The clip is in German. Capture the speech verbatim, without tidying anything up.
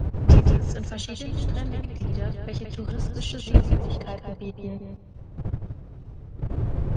Tickets in verschiedenen Stränden gegliedert, welche touristische Sehenswürdigkeiten bieten.